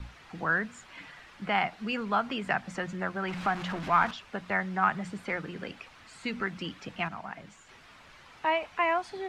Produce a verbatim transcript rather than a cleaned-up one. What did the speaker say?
words, that we love these episodes and they're really fun to watch, but they're not necessarily like super deep to analyze. I, I also